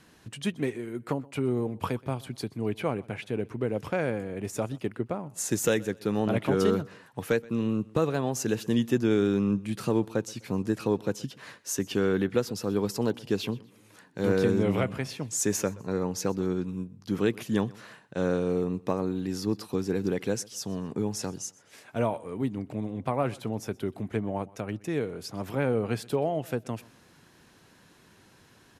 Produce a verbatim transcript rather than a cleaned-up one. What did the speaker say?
Tout de suite, mais euh, quand euh, on prépare toute cette nourriture, elle n'est pas jetée à la poubelle après, elle est servie quelque part. C'est ça exactement. À Donc, la cantine euh, En fait, non, pas vraiment. C'est la finalité de, du travaux pratique, enfin des travaux pratiques, c'est que les plats sont servis au restant d'application. Donc euh, il y a une vraie pression. C'est ça. Euh, on sert de, de vrais clients euh, par les autres élèves de la classe qui sont eux en service. Alors euh, oui, donc on, on parlera justement de cette complémentarité. C'est un vrai restaurant en fait. Hein.